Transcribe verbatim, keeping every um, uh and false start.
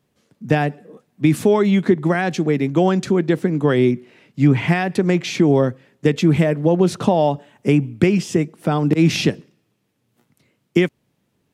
that before you could graduate and go into a different grade, you had to make sure that you had what was called a basic foundation. If